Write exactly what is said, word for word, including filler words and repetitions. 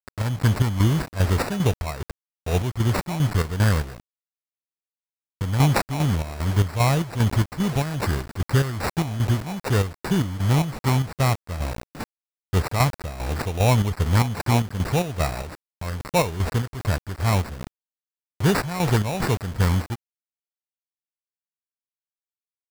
and continues as a single pipe over to the steam turbine area. The main steam line divides into two branches to carry steam to each of two main steam stop valves. The stop valves, along with the main steam control valves, are enclosed in a protective housing. This housing also contains the